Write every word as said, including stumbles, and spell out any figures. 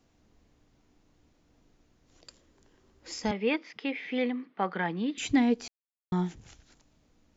советский фильм пограничная тишина